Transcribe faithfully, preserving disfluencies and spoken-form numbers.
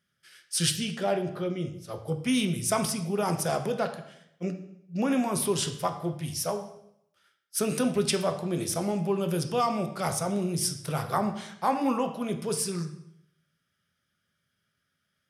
Să știi că are un cămin. Sau copiii mei, să am siguranța aia. Bă, dacă mâine mă însor și fac copii sau se întâmplă ceva cu mine, sau mă îmbolnăvesc, bă, am o casă, am unii să trag, am, am un loc unde pot să-l